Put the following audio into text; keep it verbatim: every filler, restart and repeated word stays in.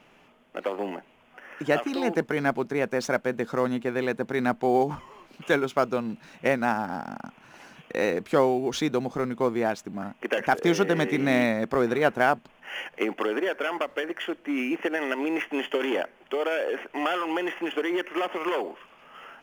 να το δούμε. Γιατί Αυτό... λέτε πριν από τρία, τέσσερα, πέντε χρόνια και δεν λέτε πριν από, τέλος πάντων, ένα ε, πιο σύντομο χρονικό διάστημα? Κοιτάξτε, ταυτίζονται ε, με την ε, Προεδρία Τραμπ? Η Προεδρία Τραμπ απέδειξε ότι ήθελε να μείνει στην ιστορία. Τώρα μάλλον μένει στην ιστορία για τους λάθος λόγους.